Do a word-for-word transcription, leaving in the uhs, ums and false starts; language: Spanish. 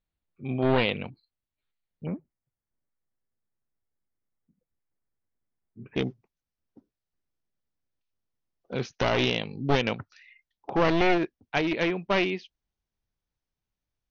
Bueno, ¿m? Sí, está bien. Bueno, ¿cuál es? Hay, hay un país